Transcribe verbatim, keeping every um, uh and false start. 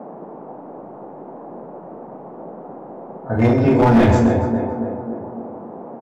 Again keep on next.